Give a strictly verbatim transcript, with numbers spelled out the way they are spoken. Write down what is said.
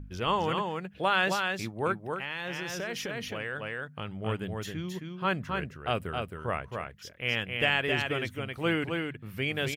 his own. own. Plus, Plus, he worked, he worked as, as a session, session player, player on more on than more two hundred other, other projects. projects. And, and that, that is going to conclude Venus